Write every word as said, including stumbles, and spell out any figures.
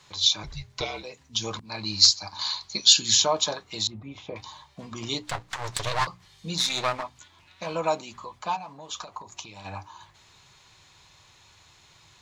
di tale giornalista che sui social esibisce un biglietto putreo, mi girano e allora dico: cara mosca cocchiera,